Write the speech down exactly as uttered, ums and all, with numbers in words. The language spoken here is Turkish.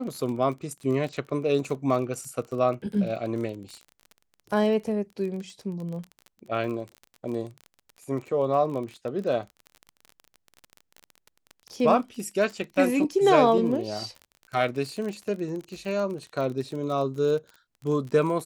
musun? One Piece dünya çapında en çok mangası satılan e, animeymiş. Aa, evet evet duymuştum bunu. Aynen. Hani bizimki onu almamış tabii de. Kim? One Piece gerçekten çok Sizinki ne güzel değil mi ya? almış? Kardeşim işte bizimki şey almış. Kardeşimin aldığı bu Demon